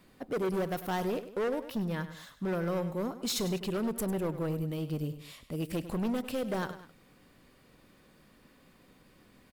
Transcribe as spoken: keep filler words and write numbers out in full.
ambĩrĩria thabarĩ ũgũkinya Mlolongo, icio nĩ kilomita mĩrongo ĩrĩ na igĩrĩ, ndagĩka ikũmi na kenda